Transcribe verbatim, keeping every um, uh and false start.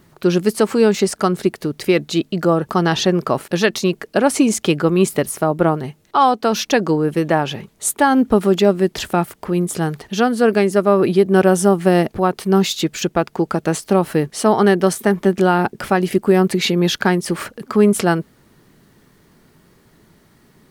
którzy wycofują się z konfliktu, twierdzi Igor Konaszenkow, rzecznik rosyjskiego Ministerstwa Obrony. Oto szczegóły wydarzeń. Stan powodziowy trwa w Queensland. Rząd zorganizował jednorazowe płatności w przypadku katastrofy. Są one dostępne dla kwalifikujących się mieszkańców Queensland.